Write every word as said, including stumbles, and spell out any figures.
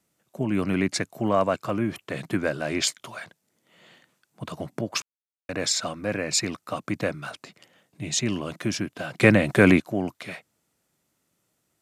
Kuljon ylitse kulaa vaikka lyhteen tyvellä istuen. Mutta kun puks edessä on meren silkkaa pitemmälti, niin silloin kysytään, kenen köli kulkee.